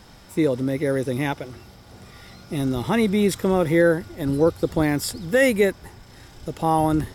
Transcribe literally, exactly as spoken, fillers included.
field to make everything happen. And the honeybees come out here and work the plants. They get the pollen